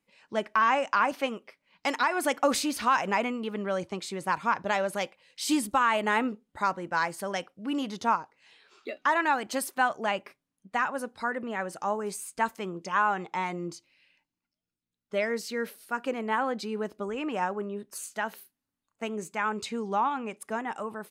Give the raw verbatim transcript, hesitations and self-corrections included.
Like, I, I think, and I was like, oh, she's hot. And I didn't even really think she was that hot. But I was like, she's bi and I'm probably bi. So, like, we need to talk. Yeah. I don't know. It just felt like that was a part of me I was always stuffing down. And there's your fucking analogy with bulimia. When you stuff things down too long, it's going to over